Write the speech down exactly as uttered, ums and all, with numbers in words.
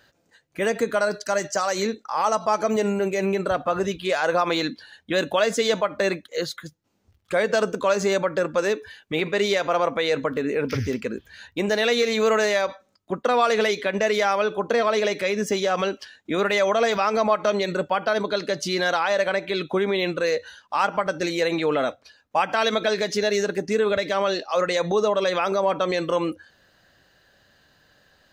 கிழக்கு கடற்கரை சாலையில் ஆலப்பாக்கம் என்கின்ற பகுதிக்கு அருகாமையில் இவர் கொலை செய்யப்பட்டு கழுத்தறுத்து கொலை செய்யப்பட்டிருப்பது மிகப்பெரிய பரபரப்பை ஏற்பட்டு ஏற்படுத்தியிருக்கிறது. இந்த நிலையில் இவருடைய குற்றவாளிகளை கண்டறியாமல் குற்றவாளிகளை கைது செய்யாமல் இவருடைய உடலை வாங்க மாட்டோம் என்று பாட்டாளி மக்கள் கட்சியினர் ஆயிரக்கணக்கில் குழுமி நின்று ஆர்ப்பாட்டத்தில் இறங்கியுள்ளனர். பாட்டாளி மக்கள் கட்சியினர் இதற்கு தீர்வு கிடைக்காமல் அவருடைய பூத உடலை வாங்க மாட்டோம் என்றும்